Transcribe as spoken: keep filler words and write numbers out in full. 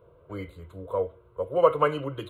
bweti tuukawo okuba batumanyi budde